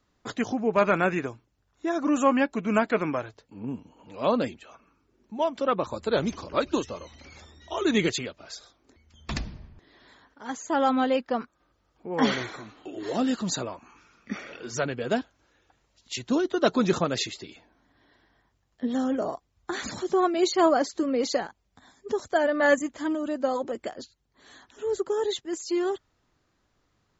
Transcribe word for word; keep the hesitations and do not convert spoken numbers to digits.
وقتی خوب و بد ندیدم. یک روز هم یک کدو نکردم برات. آه نعیم جان، ما هم تو را به خاطر همین کارهای دوست دارم. حالا دیگه چی گپ است؟ السلام علیکم. و علیکم. و علیکم سلام. زن بیادر، چطوری تو در کنج خانه ششتی؟ لالا، از خدا میشه و از تو میشه. دخترم از این تنور داغ بکش. روزگارش بسیار.